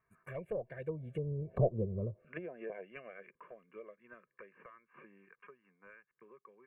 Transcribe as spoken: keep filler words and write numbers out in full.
喺科學界都已經確認㗎啦。呢樣嘢係因為係確認咗啦，呢個第三次出現咧，做得稿